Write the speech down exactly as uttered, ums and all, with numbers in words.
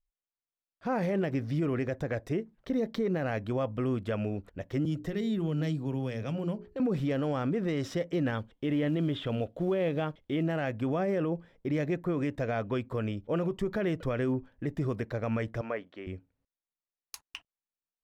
Haha hena gĩthiũrũrĩ gatagatĩ kĩrĩa kĩna rangi wa blue jamu na kĩnyitĩrĩirwo na igũrũ wega mũno nĩ mũhiano wa mĩthece ĩna ĩrĩa nĩ mĩcomoku wega ĩna rangi wa yellow ĩrĩa Gĩkũyũ gĩtaga ngoikoni, ona gũtuĩka rĩtwa rĩu rĩtihũthĩkaga maita maingĩ.